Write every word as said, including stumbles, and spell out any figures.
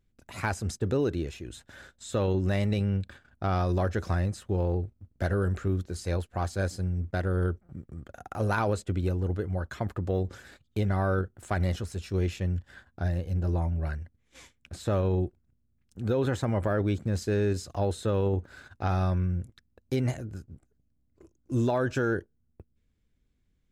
has some stability issues. So landing uh, larger clients will better improve the sales process and better allow us to be a little bit more comfortable in our financial situation uh, in the long run. So those are some of our weaknesses. Also, um, in larger